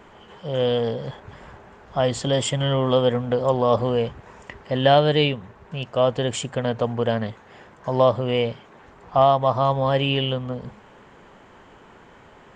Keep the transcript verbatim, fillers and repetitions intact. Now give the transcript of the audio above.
ഐസൊലേഷനിലുള്ളവരുണ്ട്. അള്ളാഹുവേ എല്ലാവരെയും നീ കാത്തു രക്ഷിക്കണേ തമ്പുരാനെ. അള്ളാഹുവേ ആ മഹാമാരിയിൽ നിന്ന്